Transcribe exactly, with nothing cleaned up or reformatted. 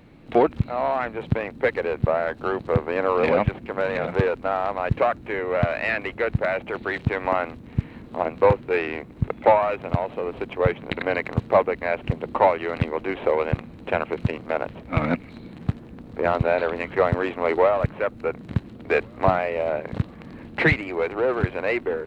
Ford? Oh, I'm just being picketed by a group of the Interreligious yeah. Committee on yeah. Vietnam. I talked to uh, Andy Goodpaster, briefed him on on both the, the pause and also the situation in the Dominican Republic, and asked him to call you, and he will do so within ten or fifteen minutes. All right. Beyond that, everything's going reasonably well, except that that my uh, treaty with Rivers and Hebert